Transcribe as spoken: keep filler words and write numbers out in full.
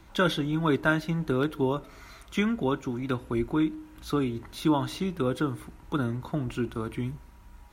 这是因为担心德国军国主义的回归，所以希望西德政府不能控制德军。